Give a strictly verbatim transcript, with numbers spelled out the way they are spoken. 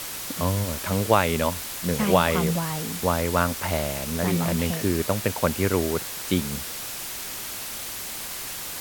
อ๋อ ทั้งวัยเนาะ หนึ่ใง ช่ วัย ความไว วัยวางแผน แล้วกาอีกอรวัางนหแผนึ่งคือน ต้องเป็นคนที่รู้จริง